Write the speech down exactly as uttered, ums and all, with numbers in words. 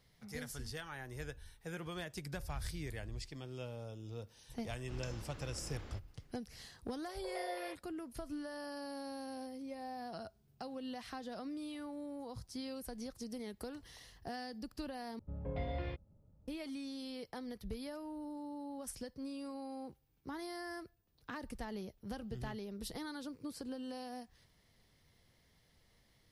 كثيرة في الجامعة يعني هذا هذا ربما يعطيك دفعة خير يعني مش كما يعني الفترة السابقة. فهمت والله كله بفضل هي أول حاجة أمي وأختي وصديقتي الدنيا الكل. الدكتورة هي اللي أمنت بيا ووصلتني ومعناها عاركت عليا ضربت عليا باش أنا نجمت نوصل لل